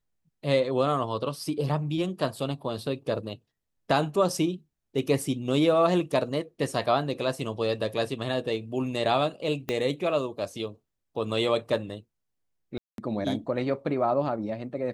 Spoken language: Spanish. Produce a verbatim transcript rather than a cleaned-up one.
Eh, bueno, nosotros sí, eran bien canzones con eso del carnet. Tanto así de que si no llevabas el carnet te sacaban de clase y no podías dar clase. Imagínate, vulneraban el derecho a la educación por no llevar carnet. Como eran Y colegios privados, había gente que